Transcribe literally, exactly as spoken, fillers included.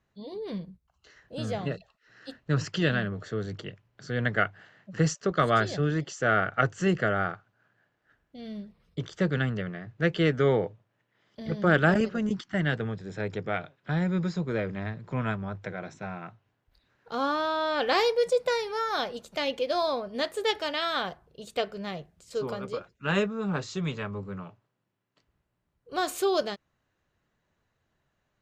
うん。いいじうん。いや、ゃん。いでも好きじゃないの、うん。僕正直。そういうなんか、フェスとか好は正直きじゃない。さ、暑いからうん。行きたくないんだよね。だけど、やっぱうん。だけど。ライブに行きたいなと思ってて最近やっぱライブ不足だよね。コロナもあったからさ。ああ、ライブ自体は行きたいけど、夏だから行きたくない。そういうそう、や感じ？っぱライブは趣味じゃん、僕の。まあそうだ